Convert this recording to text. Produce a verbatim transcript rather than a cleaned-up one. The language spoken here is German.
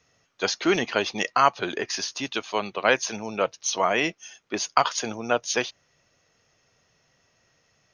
Das Königreich Neapel existierte von dreizehnhundertzwei bis achtzehnhundertsechzig.